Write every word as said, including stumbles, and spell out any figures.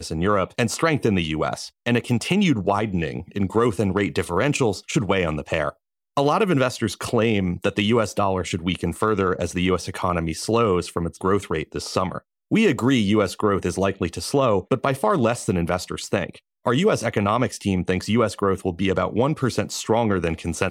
in Europe and strength in the U S, and a continued widening in growth and rate differentials should weigh on the pair. A lot of investors claim that the U S dollar should weaken further as the U S economy slows from its growth rate this summer. We agree U S growth is likely to slow, but by far less than investors think. Our U S economics team thinks U S growth will be about one percent stronger than consensus